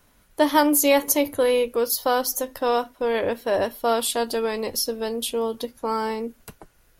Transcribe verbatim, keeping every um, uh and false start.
The Hanseatic League was forced to cooperate with it, foreshadowing its eventual decline.